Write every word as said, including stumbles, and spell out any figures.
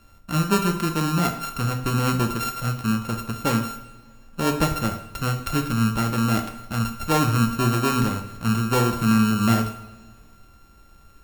I think it is enough to have been able to strike him across the face, or better, to have taken him by the neck and thrown him through the window and rolled him in the mud.